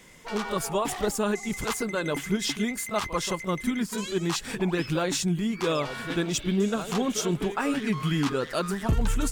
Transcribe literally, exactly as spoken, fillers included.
Und das war's, besser halt die Fresse in deiner Flüchtlingsnachbarschaft. Natürlich sind wir nicht in der gleichen Liga, denn ich bin je nach Wunsch und du eingegliedert. Also warum flüsterst